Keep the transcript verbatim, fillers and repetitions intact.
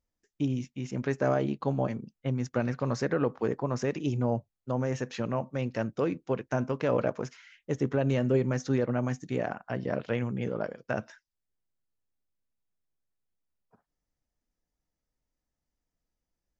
y, y siempre estaba ahí como en, en mis planes conocerlo, lo pude conocer y no, no me decepcionó, me encantó y por tanto que ahora pues estoy planeando irme a estudiar una maestría allá al Reino Unido, la verdad.